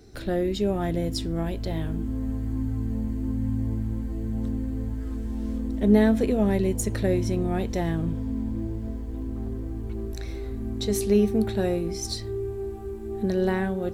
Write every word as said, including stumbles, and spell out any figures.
Close your eyelids right down. And now that your eyelids are closing right down, just leave them closed and allow a